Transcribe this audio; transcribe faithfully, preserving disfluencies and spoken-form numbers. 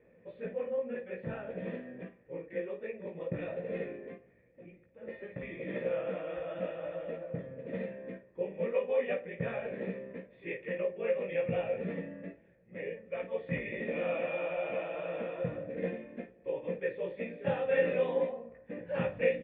No sé por dónde empezar, porque lo tengo como atrás y persistida. ¿Cómo lo voy a explicar si es que no puedo ni hablar? Me da cosita. Todo empezó sin saberlo hace